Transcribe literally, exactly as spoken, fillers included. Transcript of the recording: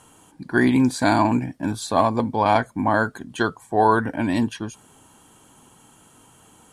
grating sound, and saw the black mark jerk forward an inch or so.